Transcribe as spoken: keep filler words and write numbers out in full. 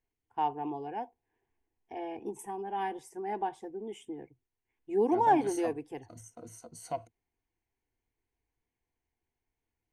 kavram olarak e, insanları ayrıştırmaya başladığını düşünüyorum. Yorum Ya bence ayrılıyor sap, bir kere. sa- sa- sap